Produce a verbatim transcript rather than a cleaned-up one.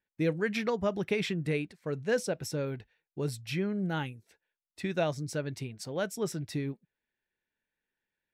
The original publication date for this episode was June ninth, two thousand seventeen. So let's listen to